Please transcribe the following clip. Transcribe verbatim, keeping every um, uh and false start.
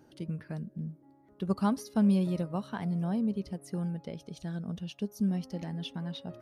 beschäftigen könnten. Du bekommst von mir jede Woche eine neue Meditation, mit der ich dich darin unterstützen möchte, deine Schwangerschaft